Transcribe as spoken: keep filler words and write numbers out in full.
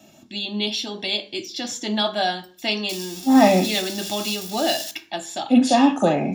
the initial bit. It's just another thing in, right. you know, in the body of work as such. Exactly.